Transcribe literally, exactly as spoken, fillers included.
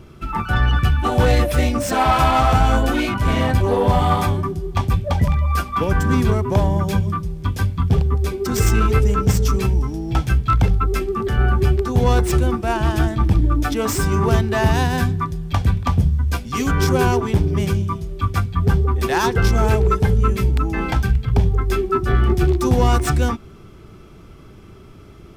The way things are, we can't go on. But we were born to see things through. The words combined, just you and I. You try with me, and I try with you. The words combined.